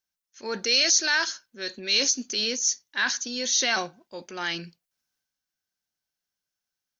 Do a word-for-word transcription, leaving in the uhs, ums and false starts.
Foar deaslach wurdt meastentiids acht jier sel oplein.